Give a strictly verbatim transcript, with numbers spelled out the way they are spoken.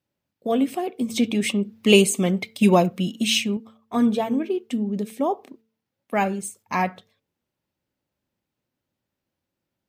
Qualified Institution Placement (Q I P) issue on January second with a floor price at